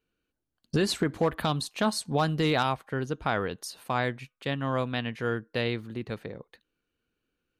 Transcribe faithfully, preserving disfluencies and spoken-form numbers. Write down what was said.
This report comes just one day after the Pirates fired General Manager Dave Littlefield.